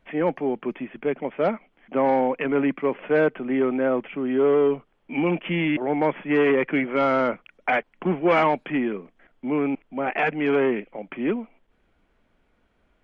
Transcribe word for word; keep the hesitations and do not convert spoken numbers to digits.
pour participer comme ça. Dans Émilie Prophète, Lionel Trouillot, mon qui romancier, écrivain à pouvoir en pile, mon m'a admiré en pile.